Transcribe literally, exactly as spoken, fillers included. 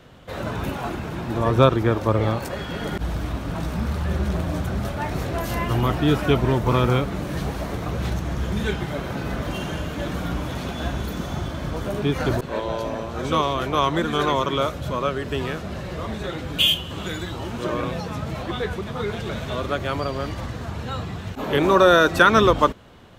பஜார் இருக்கார் பாருங்க. நம்ம டிஎஸ்கே ப்ரோ போறாரு. டிஎஸ்கே இன்னும் இன்னும் அமீர் இன்னும் வரல. ஸோ அதான் வெயிட்டிங்கு. அவர் தான் கேமராமேன். என்னோட சேனலில் பார்த்து